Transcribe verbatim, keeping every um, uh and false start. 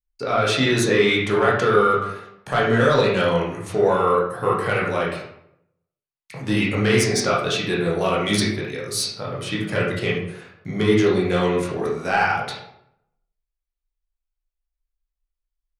Uh, she is a director primarily known for her kind of like the amazing stuff that she did in a lot of music videos. Um, she kind of became majorly known for that.